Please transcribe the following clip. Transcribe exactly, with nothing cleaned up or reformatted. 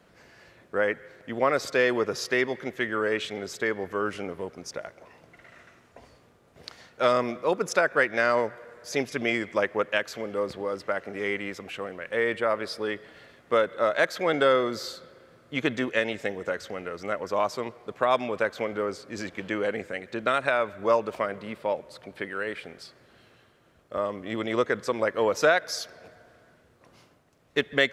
right? You want to stay with a stable configuration, a stable version of OpenStack. Um, OpenStack right now seems to me like what X Windows was back in the eighties. I'm showing my age, obviously. But uh, X Windows, you could do anything with X Windows, and that was awesome. The problem with X Windows is you could do anything. It did not have well-defined default configurations. Um, you, when you look at something like O S X, it makes